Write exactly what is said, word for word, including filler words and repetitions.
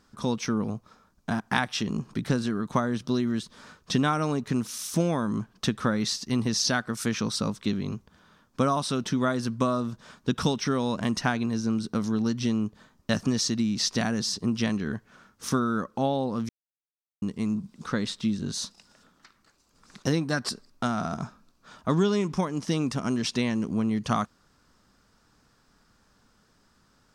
cultural uh, action, because it requires believers to not only conform to Christ in his sacrificial self-giving, but also to rise above the cultural antagonisms of religion, ethnicity, status, and gender for all of you in Christ Jesus. I think that's uh, a really important thing to understand when you're talking